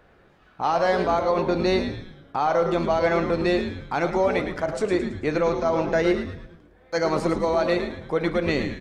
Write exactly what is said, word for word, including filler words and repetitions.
ఆదాయం బాగా ఉంటుంది, ఆరోగ్యం బాగానే ఉంటుంది, అనుకోని ఖర్చులు ఎదురవుతూ ఉంటాయి, మసులుకోవాలి. కొన్ని కొన్ని